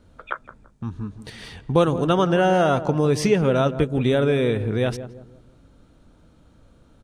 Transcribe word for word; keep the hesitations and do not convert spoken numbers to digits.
Ujú. Bueno, una manera, como decías, ¿verdad? Peculiar de, de hacer